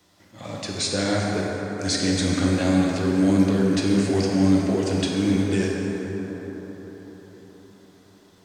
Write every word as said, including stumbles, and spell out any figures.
uh, to the staff that this game's going to come down to third and one, third and two, fourth and one, and fourth and two, and we did.